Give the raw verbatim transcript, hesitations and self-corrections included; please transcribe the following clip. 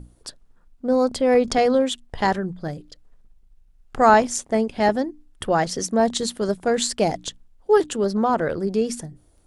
Military tailor's pattern plate. Price, thank heaven, twice as much as for the first sketch, which was moderately decent.